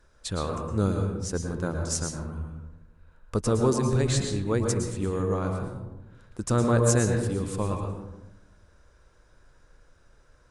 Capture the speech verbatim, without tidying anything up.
Child, no, said Madame de Saint-Méran, but I was impatiently waiting for your arrival, that I might send for your father.